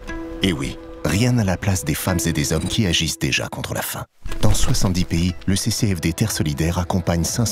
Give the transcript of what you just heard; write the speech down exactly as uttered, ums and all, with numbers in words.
Et oui, rien à la place des femmes et des hommes qui agissent déjà contre la faim. Dans soixante-dix pays, le C C F D Terre Solidaire accompagne cinq cents